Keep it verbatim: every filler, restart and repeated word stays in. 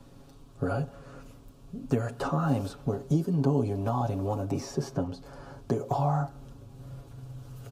right? There are times where even though you're not in one of these systems, there are